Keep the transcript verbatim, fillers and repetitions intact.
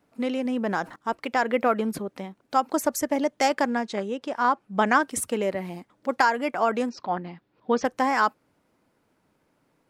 अपने लिए नहीं बनाते, आपके टारगेट ऑडियंस होते हैं। तो आपको सबसे पहले तय करना चाहिए कि आप बना किसके ले रहे हैं, वो टारगेट ऑडियंस कौन है। हो सकता है आप